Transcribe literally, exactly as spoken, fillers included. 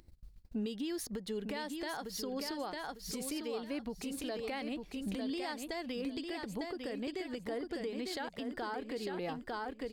मिगी उस बजुर्गै आस्तै अफसोस होआ जिसी रेलवे बुकिंग क्लर्कै ने दिल्ली आस्तै रेल टिकट बुक करने दे विकल्प देने शा इनकार करी ओड़ेआ।